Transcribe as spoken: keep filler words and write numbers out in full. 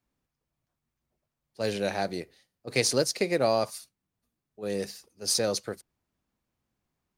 Pleasure to have you. Okay, so let's kick it off with the sales professional.